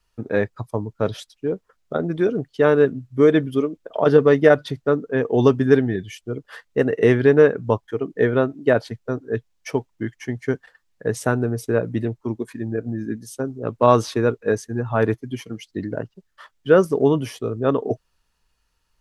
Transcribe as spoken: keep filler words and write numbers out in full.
e, kafamı karıştırıyor. Ben de diyorum ki yani böyle bir durum acaba gerçekten e, olabilir mi diye düşünüyorum. Yani evrene bakıyorum. Evren gerçekten e, çok büyük. Çünkü e, sen de mesela bilim kurgu filmlerini izlediysen ya bazı şeyler e, seni hayrete düşürmüştür illa ki. Biraz da onu düşünüyorum. Yani